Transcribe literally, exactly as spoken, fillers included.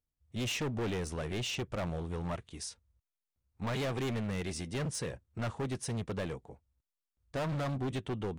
Еще более зловеще промолвил маркиз. Моя временная резиденция находится неподалеку. Там нам будет удобно